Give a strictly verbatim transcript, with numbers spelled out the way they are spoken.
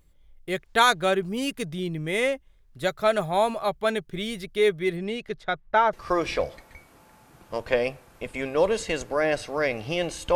एकटा गर्मीक दिनमे जखन हम अपन फ्रिजकेँ बिढ़नीक छत्ता Crucial. Okay, if you notice his brass ring, he installed